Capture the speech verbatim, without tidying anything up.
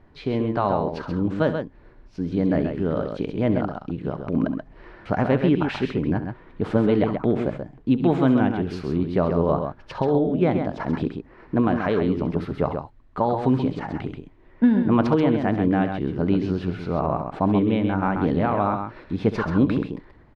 签到成分之间的一个检验的一个部门。说 F A P 把食品呢又分为两部分，一部分呢就属于叫做抽验的产品，那么还有一种就是叫高风险产品。嗯，那么抽验的产品呢，举个例子就是说方便面啊、饮料啊一些成品。